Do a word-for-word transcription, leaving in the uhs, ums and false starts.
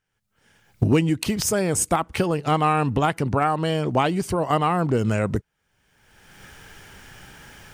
When you keep saying stop killing unarmed black and brown men, why you throw unarmed in there?